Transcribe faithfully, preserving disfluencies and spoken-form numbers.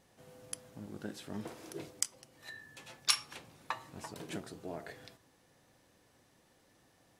I wonder what that's from. That's like chunks of block.